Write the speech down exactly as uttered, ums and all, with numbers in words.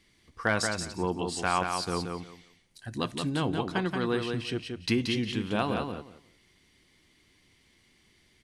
oppressed in the global south. So I'd love to know, what kind of relationship did you develop